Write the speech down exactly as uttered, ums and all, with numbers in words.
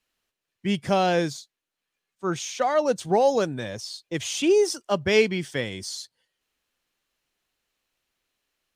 because for Charlotte's role in this, if she's a babyface,